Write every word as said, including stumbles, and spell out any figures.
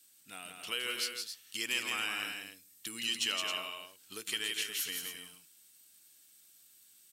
Now, now players, get in line, do your job, look at extra film.